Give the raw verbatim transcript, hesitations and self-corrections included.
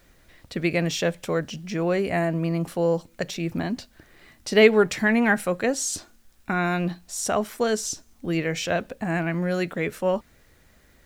to begin a shift towards joy and meaningful achievement. Today, we're turning our focus on selfless leadership, and I'm really grateful